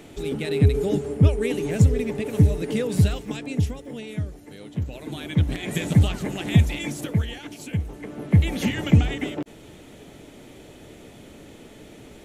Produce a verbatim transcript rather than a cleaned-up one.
Getting an goal. Not really. He hasn't really been picking up a lot of the kills. Zelf might be in trouble here. B O G bottom lane, it depends. There's a flash from the hands. Instant reaction. Inhuman, maybe.